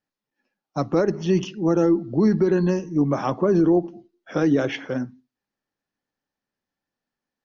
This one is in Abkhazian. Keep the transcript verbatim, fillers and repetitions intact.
Абарҭ зегьы уара гәыҩбараны иумаҳақәаз роуп,- ҳәа иашәҳәа.